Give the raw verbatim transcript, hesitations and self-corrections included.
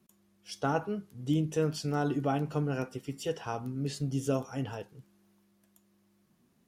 Staaten, die internationale Übereinkommen ratifiziert haben, müssen diese auch einhalten.